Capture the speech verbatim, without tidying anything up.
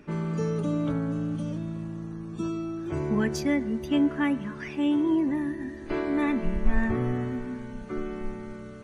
我这里天快要黑了，哪里啊？